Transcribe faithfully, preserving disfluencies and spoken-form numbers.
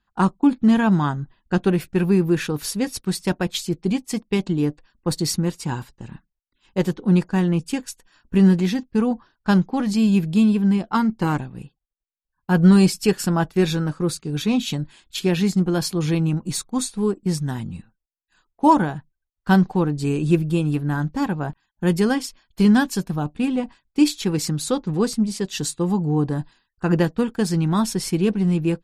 оккультный роман, который впервые вышел в свет спустя почти тридцать пять лет после смерти автора. Этот уникальный текст принадлежит перу Конкордии Евгеньевны Антаровой, одной из тех самоотверженных русских женщин, чья жизнь была служением искусству и знанию. Кора, Конкордия Евгеньевна Антарова, родилась тринадцатого апреля тысяча восемьсот восемьдесят шестого года, когда только занимался Серебряный век